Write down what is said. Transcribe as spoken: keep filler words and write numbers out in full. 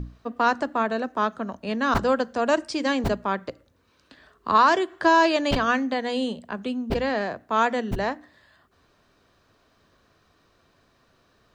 இப்போ பார்த்த பாடலை பார்க்கணும். ஏன்னா அதோட தொடர்ச்சி தான் இந்த பாட்டு. ஆறுக்கா என்னை ஆண்டனை அப்படிங்கிற பாடலில்